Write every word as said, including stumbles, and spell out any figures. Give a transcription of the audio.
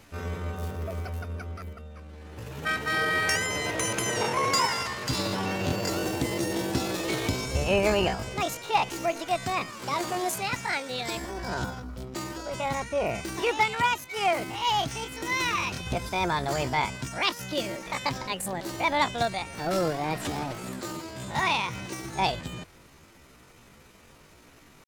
Here we go. Nice kicks. Where'd you get that? Got them from the Snap-on dealer. Oh. What we got up here? You've been rescued! Hey, thanks a lot! Get Sam on the way back. Rescued! Excellent. Rev it up a little bit. Oh, that's nice. Oh, yeah. Hey.